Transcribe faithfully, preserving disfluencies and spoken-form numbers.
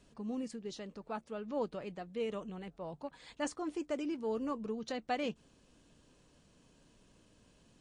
Comuni su duecentoquattro al voto, e davvero non è poco, la sconfitta di Livorno brucia e parecchio.